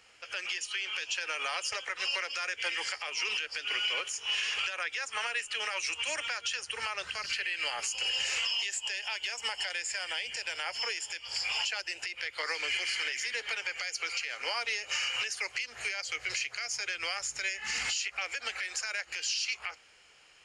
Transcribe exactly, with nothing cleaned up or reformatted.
înghesuim pe celălalt, să-l apropiem cu răbdare pentru că ajunge pentru toți, dar aghiazma mare este un ajutor pe acest drum al întoarcerii noastre. Este aghiazma care se ia înainte de Neafro, este cea dintâi pe care o luăm în cursul unei zile până pe paisprezece ianuarie, ne stropim cu ea, stropim și casele noastre și avem încredințarea că și